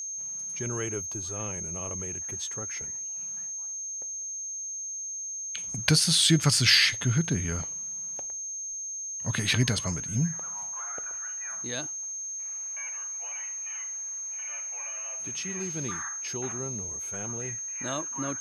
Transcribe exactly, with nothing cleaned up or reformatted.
Generative design and automated construction. Das ist jedenfalls eine schicke Hütte hier. Okay, ich rede erstmal mit ihm. Ja. Did she leave any children or family? No, no